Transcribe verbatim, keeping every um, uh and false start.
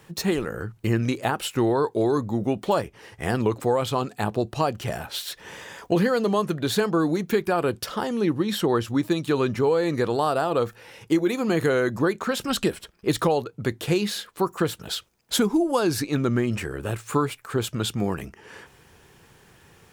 Taylor in the App Store or Google Play, and look for us on Apple Podcasts. Well, here in the month of December, we picked out a timely resource we think you'll enjoy and get a lot out of. It would even make a great Christmas gift. It's called The Case for Christmas. So who was in the manger that first Christmas morning?